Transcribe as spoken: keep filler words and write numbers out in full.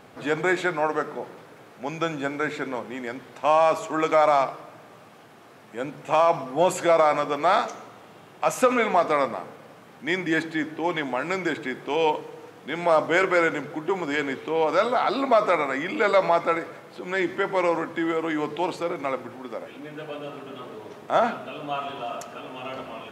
Generation ನೋಡಬೇಕು, ಮುಂದಿನ generation ನೀನು ಎಂಥ ಸುಳ್ಳುಗಾರ ಎಂಥ ಮೋಸಗಾರ ಅನ್ನೋದನ್ನು ಅಸೆಂಬ್ಲಿಲಿ ಮಾತಾಡೋಣ. ನಿಂದು ಎಷ್ಟಿತ್ತು, ನಿಮ್ಮ ಅಣ್ಣಂದು ಎಷ್ಟಿತ್ತು, ನಿಮ್ಮ ಬೇರೆ ಬೇರೆ ನಿಮ್ಮ ಕುಟುಂಬದ ಏನಿತ್ತು ಅದೆಲ್ಲ ಅಲ್ಲಿ ಮಾತಾಡೋಣ. ಇಲ್ಲೆಲ್ಲ ಮಾತಾಡಿ ಸುಮ್ಮನೆ ಈ ಪೇಪರ್ ಅವರು ಟಿ ವಿ ಅವರು ಇವತ್ತು ತೋರಿಸ್ತಾರೆ, ನಾಳೆ ಬಿಟ್ಬಿಡ್ತಾರೆ. ಹಾಂ